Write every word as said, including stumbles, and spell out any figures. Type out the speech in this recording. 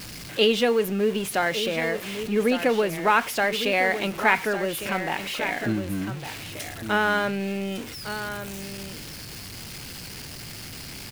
Asia was movie star Asia share, was movie Eureka star was share. rock star Eureka share, was and Cracker was share, comeback share. Cracker mm-hmm. was comeback share. Um, um,